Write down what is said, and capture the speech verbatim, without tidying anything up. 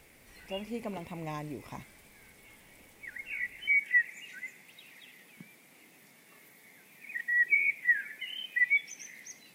เจ้าหน้าที่กำลังทำงานอยู่ค่ะ